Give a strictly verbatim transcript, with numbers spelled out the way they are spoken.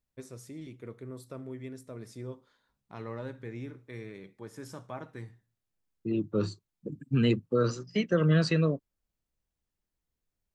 es así y creo que no está muy bien establecido a la hora de pedir eh, pues esa parte. Y pues, y pues sí, termina siendo